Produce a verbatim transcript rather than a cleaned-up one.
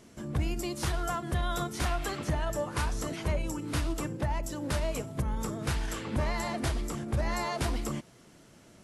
Beat me till I'm numb, tell the devil I said hey when you get back to where you're from. Mad